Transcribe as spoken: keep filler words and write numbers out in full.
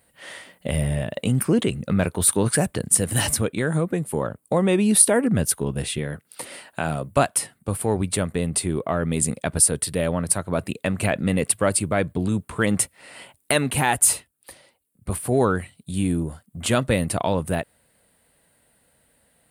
uh, including a medical school acceptance, if that's what you're hoping for. Or maybe you started med school this year. Uh, but before we jump into our amazing episode today, I want to talk about the MCAT Minute, brought to you by Blueprint MCAT. Before you jump into all of that